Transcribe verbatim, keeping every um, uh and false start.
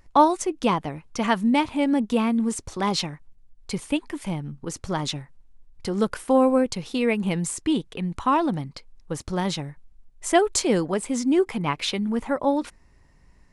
Altogether, to have met him again was pleasure. To think of him was pleasure. To look forward to hearing him speak in Parliament was pleasure. So too was his new connection with her old